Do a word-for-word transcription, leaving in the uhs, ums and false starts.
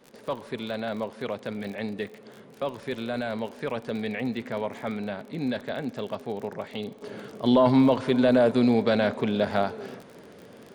فاغفر لنا مغفرة من عندك فاغفر لنا مغفرة من عندك وارحمنا إنك أنت الغفور الرحيم. اللهم اغفر لنا ذنوبنا كلها